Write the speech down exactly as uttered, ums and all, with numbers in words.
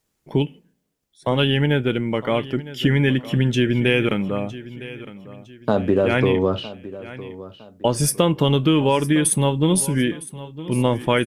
Kul, sana yemin ederim bak artık kimin eli kimin cebindeye döndü ha. Ha biraz da o Yani var. asistan tanıdığı var diye sınavda nasıl bir bundan fayda